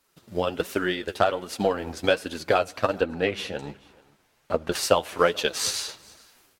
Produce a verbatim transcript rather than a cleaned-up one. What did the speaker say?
one to three. The title of this morning's message is God's Condemnation of the Self-Righteous.